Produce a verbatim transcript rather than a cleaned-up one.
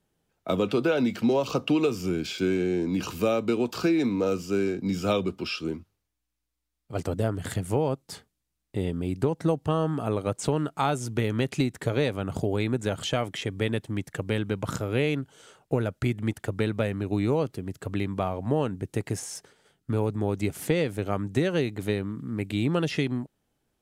אבל אתה יודע, אני כמו החתול הזה שנכווה ברותחים, אז נזהר בפושרים. אבל אתה יודע, מחוות מעידות לא פעם על רצון אז באמת להתקרב. אנחנו רואים את זה עכשיו כשבנט מתקבל בבחריין, או לפיד מתקבל באמירויות, הם מתקבלים בארמון, בטקס מאוד מאוד יפה ורם דרג, ומגיעים אנשים